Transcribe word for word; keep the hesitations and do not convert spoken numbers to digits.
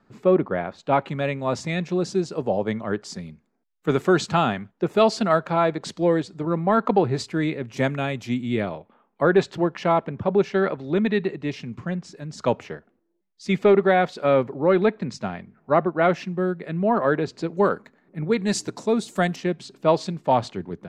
photographs documenting Los Angeles' evolving art scene. For the first time, the Felsen Archive explores the remarkable history of Gemini G E L, artist's workshop and publisher of limited edition prints and sculpture. See photographs of Roy Lichtenstein, Robert Rauschenberg, and more artists at work, and witness the close friendships Felsen fostered with them.